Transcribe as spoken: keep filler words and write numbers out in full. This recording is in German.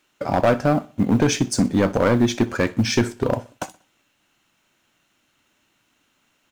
Arbeiter im Unterschied zum eher bäuerlich geprägten Schiffdorf.